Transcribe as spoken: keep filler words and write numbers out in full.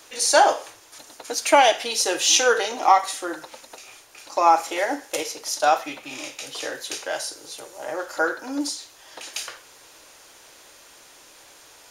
To sew. Let's try a piece of shirting, Oxford cloth here. Basic stuff you'd be making shirts or dresses or whatever. Curtains.